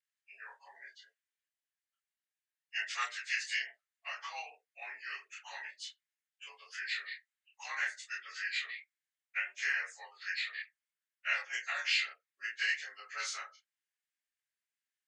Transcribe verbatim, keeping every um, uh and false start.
in your community. In twenty fifteen, I call on you to commit to the future, connect with the future, and care for the future. Every action we take in the present